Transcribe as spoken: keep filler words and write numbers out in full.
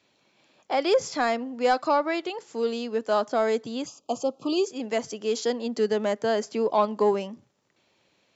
At this time, we are cooperating fully with the authorities as a police investigation into the matter is still ongoing.